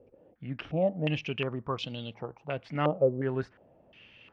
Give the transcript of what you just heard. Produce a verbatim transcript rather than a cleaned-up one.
You can't minister to every person in the church. That's not a realistic.